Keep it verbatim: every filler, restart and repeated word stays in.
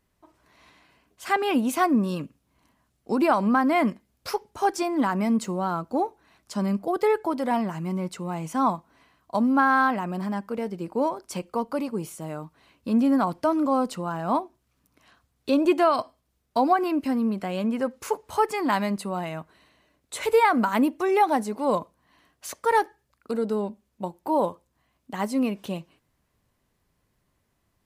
삼일이사님, 우리 엄마는 푹 퍼진 라면 좋아하고 저는 꼬들꼬들한 라면을 좋아해서 엄마 라면 하나 끓여드리고 제 거 끓이고 있어요. 옌디는 어떤 거 좋아요? 옌디도 어머님 편입니다. 옌디도 푹 퍼진 라면 좋아해요. 최대한 많이 불려가지고 숟가락으로도 먹고 나중에 이렇게